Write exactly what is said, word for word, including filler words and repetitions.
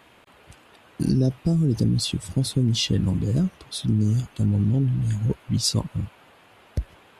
La parole est à Monsieur François-Michel Lambert, pour soutenir l'amendement numéro huit cent un.